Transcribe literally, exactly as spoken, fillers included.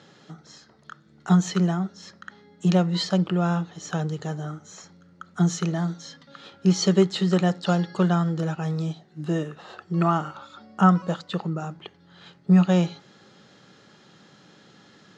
En silence, il a vu sa gloire et sa décadence. En silence, il s'est vêtu de la toile collante de l'araignée, veuve, noire, imperturbable, murée